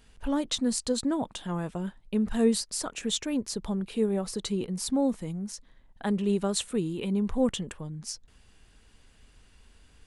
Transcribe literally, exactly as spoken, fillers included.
Politeness does not, however, impose such restraints upon curiosity in small things and leave us free in important ones.